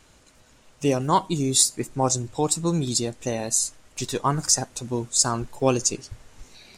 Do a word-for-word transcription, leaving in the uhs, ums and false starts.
They are not used with modern portable media players due to unacceptable sound quality.